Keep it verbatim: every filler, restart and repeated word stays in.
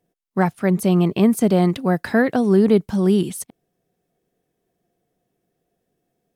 referencing an incident where Kurt eluded police